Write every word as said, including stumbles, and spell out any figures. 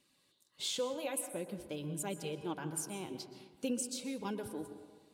Surely I spoke of things I did not understand, things too wonderful